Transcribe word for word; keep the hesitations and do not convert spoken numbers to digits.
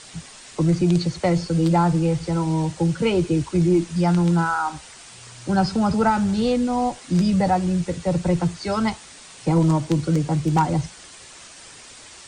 come si dice spesso, dei dati che siano concreti e quindi diano una, una sfumatura meno libera all'interpretazione, che è uno appunto dei tanti bias